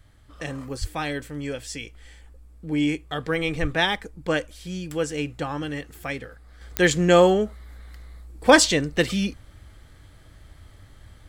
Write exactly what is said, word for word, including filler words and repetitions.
and was fired from U F C. We are bringing him back, but he was a dominant fighter. There's no question that he